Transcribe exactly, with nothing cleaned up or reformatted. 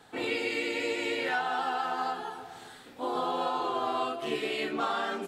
Ia, o, ki man